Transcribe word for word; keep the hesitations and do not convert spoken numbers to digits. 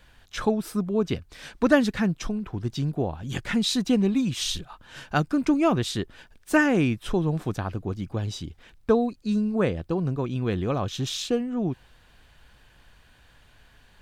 抽丝剥茧，不但是看冲突的经过啊，也看事件的历史啊。呃，更重要的是，再错综复杂的国际关系，都因为啊，都能够因为刘老师深入